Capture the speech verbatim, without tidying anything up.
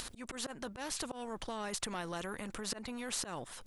You present the best of all replies to my letter in presenting yourself.